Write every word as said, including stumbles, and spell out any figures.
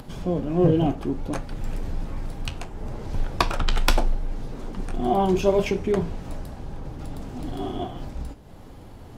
Fuori, non rovina tutto. No, non ce la faccio più.